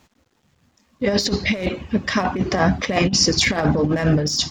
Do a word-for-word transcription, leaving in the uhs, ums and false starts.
They also paid per capita claims to tribal members.